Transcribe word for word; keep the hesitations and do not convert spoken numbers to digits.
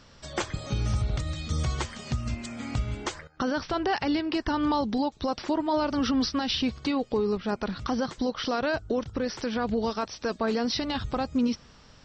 Қазақстанда әлемге танымал блог платформалардың жұмысына шектеу қойылып жатыр. Қазақ блогшылары WordPress-ті жабуға қатысты Байланыс және ақпарат министрлігі